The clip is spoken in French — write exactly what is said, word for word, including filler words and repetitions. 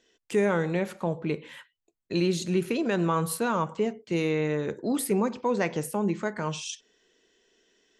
qu'un œuf complet. Les, les filles me demandent ça, en fait, euh, ou c'est moi qui pose la question des fois quand je